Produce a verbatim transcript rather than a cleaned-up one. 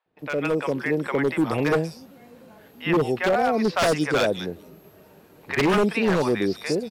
Internal complaint committee भंग है। ये हो क्या रहा है अमित शाह जी के राज में? गृह मंत्री हैं वो देश के।